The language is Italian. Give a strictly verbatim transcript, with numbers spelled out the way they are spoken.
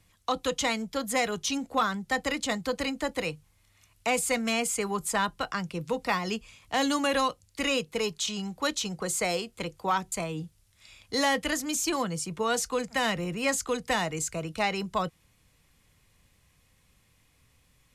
ottocento zero cinquanta trecentotrentatré. Sms e WhatsApp, anche vocali, al numero tre tre cinque cinque sei tre quattro sei. La trasmissione si può ascoltare, riascoltare e scaricare in podcast